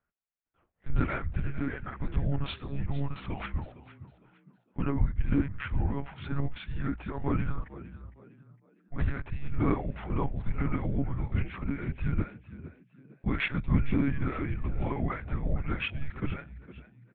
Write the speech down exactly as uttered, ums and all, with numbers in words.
إن الحمد لله نحمده ونستعينه ونستغفره ونعوذ بالله من شرور أنفسنا وسيئات أعمالنا من يهده الله فلا مضل له ومن يضلل فلا هادي له وأشهد أن لا إله إلا الله وحده لا شريك له